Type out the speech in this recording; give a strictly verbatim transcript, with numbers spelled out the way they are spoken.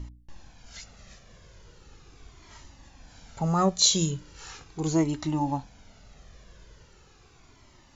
Помолчи, грузовик Лева.